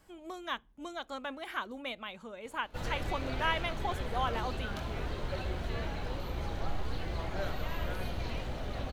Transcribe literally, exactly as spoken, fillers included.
มึงอ่ะมึงอ่ะเกินไปมึงหารูเมทใหม่เหยไอสัตว์ใครคนมึงได้แม่งโคตรสุดยอดแล้วเอาจริง